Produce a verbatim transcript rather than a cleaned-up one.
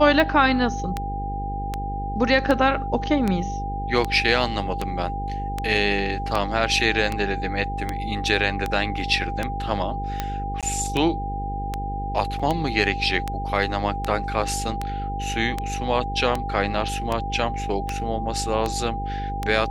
öyle kaynasın. Buraya kadar okey miyiz? Yok, şeyi anlamadım ben. Ee, tamam, her şeyi rendeledim ettim. İnce rendeden geçirdim. Tamam. Su atmam mı gerekecek? Bu kaynamaktan kastın suyu su mu atacağım? Kaynar su mu atacağım? Soğuk su mu olması lazım? Veya